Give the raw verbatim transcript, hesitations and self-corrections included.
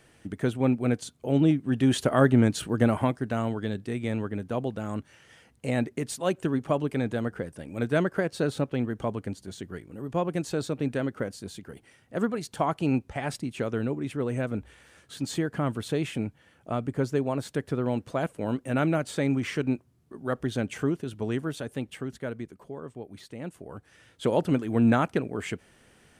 Because when, when it's only reduced to arguments, we're going to hunker down, we're going to dig in, we're going to double down. And it's like the Republican and Democrat thing. When a Democrat says something, Republicans disagree. When a Republican says something, Democrats disagree. Everybody's talking past each other. Nobody's really having sincere conversation uh, because they want to stick to their own platform. And I'm not saying we shouldn't represent truth as believers. I think truth's got to be at the core of what we stand for. So ultimately, we're not going to worship